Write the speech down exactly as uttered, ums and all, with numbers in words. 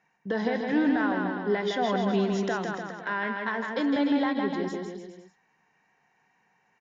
The Hebrew noun lashon means tongue, and as in many languages,